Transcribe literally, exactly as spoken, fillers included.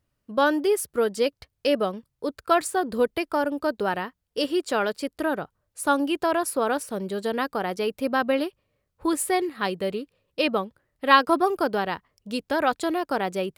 ବନ୍ଦିଶ୍ project ଏବଂ ଉତ୍କର୍ଷ ଧୋଟେକର୍‌ଙ୍କ ଦ୍ୱାରା ଏହି ଚଳଚ୍ଚିତ୍ରର ସଙ୍ଗୀତର ସ୍ୱର ସଂଯୋଜନା କରାଯାଇଥିବା ବେଳେ ହୁସେନ୍ ହାଇଦରୀ ଏବଂ ରାଘବଙ୍କ ଦ୍ୱାରା ଗୀତ ରଚନା କରାଯାଇଥିଲା ।